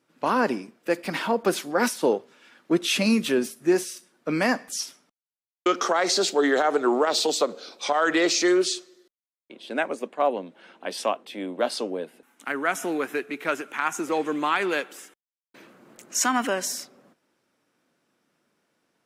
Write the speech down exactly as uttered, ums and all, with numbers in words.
body that can help us wrestle with changes this immense. A crisis where you're having to wrestle some hard issues. And that was the problem I sought to wrestle with. I wrestle with it because it passes over my lips. Some of us